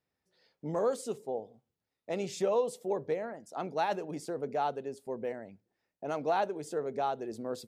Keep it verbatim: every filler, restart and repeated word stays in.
merciful, and he shows forbearance. I'm glad that we serve a God that is forbearing, and I'm glad that we serve a God that is merciful.